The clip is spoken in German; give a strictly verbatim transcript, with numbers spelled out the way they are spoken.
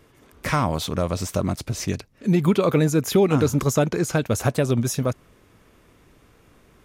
Chaos oder was ist damals passiert? Eine gute Organisation ah. und das Interessante ist halt, was hat ja so ein bisschen was